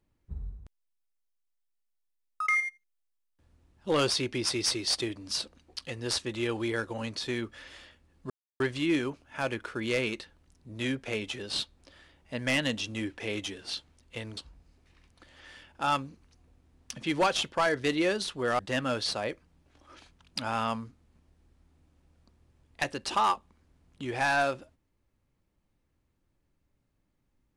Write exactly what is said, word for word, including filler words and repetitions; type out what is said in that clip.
Hello C P C C students. In this video we are going to re review how to create new pages and manage new pages. In um, if you've watched the prior videos, we're on a demo site. Um, at the top you have